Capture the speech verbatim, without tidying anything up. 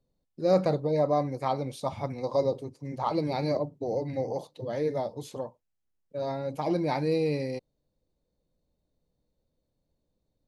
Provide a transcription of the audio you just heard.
لا، تربية بقى، بنتعلم الصح من الغلط، ونتعلم يعني ايه أب وأم وأخت وعيلة أسرة. يعني نتعلم يعني ايه.